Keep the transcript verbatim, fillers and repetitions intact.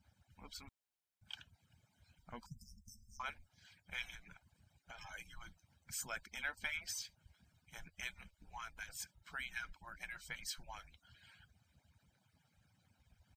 Whoops. Okay. One, and uh, you would select interface, and in one, that's preamp or interface one.